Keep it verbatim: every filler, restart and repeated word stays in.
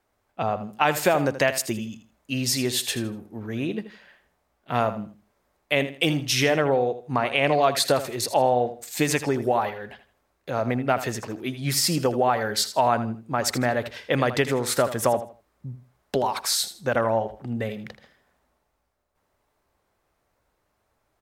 Um, I've found that that's the easiest to read. Um, and in general, my analog stuff is all physically wired. Uh, I mean, not physically. You see the wires on my schematic, and my digital stuff is all blocks that are all named.